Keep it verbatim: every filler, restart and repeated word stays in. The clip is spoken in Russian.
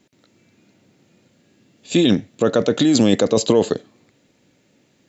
фильм про катаклизмы и катастрофы